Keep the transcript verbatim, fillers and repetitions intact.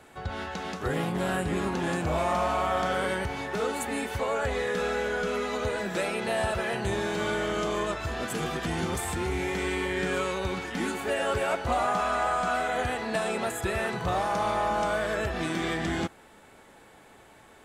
Bring a human heart, those before you, they never knew until the deal was sealed. You failed your part, now you must stand part.